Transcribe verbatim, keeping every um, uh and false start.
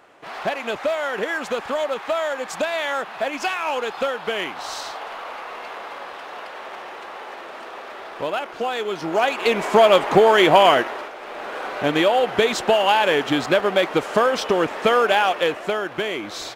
Heading to third. Here's the throw to third. It's there, and he's out at third base. Well, that play was right in front of Corey Hart. And the old baseball adage is never make the first or third out at third base.